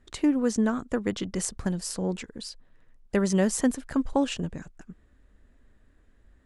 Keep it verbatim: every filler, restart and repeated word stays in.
Fortitude was not the rigid discipline of soldiers. There was no sense of compulsion about them.